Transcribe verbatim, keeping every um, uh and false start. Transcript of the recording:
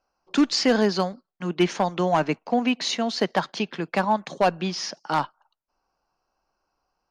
Pour toutes ces raisons, nous défendons avec conviction cet article quarante-trois bis A.